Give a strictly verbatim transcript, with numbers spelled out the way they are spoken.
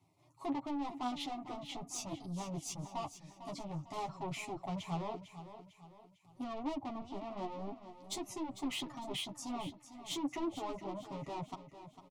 会不会又发生跟之前一样的情况，那就有待后续观察喽。有外国媒体认为，这次富士康的事件是中国人和的防